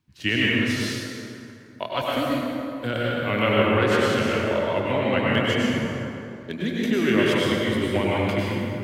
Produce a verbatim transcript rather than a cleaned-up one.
Generous. I think, uh, I know I'm racist, but I want to make mention. I think curiosity is the one that